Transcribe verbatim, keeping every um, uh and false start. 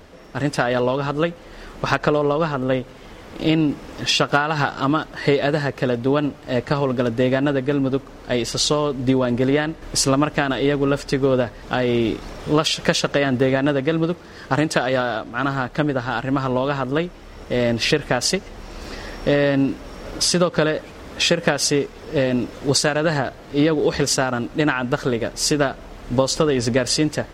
arrinta ayaa looga hadlay. waxaa kaloo looga hadlay in shaqaalaha ama hay-adaha kala duwan ee ka howlgala deegaanada galmudug ay isa soo diiwaangeliyaan isla markaana iyagu laftigooda ay ka shaqeeyaan deegaanada galmudug. arrinta ayaa macnaha ka mid ahaa arrimaha looga hadlay shirkaasi. sidoo kale shirkaasi wasaaradaha iyagu u xilsaaran dhinaca dakhliga sida boostada iyo isgaarsiinta